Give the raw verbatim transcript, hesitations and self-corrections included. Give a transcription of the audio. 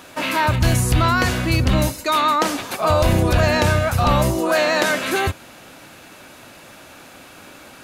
Have the smart people gone? Oh, where, oh, where could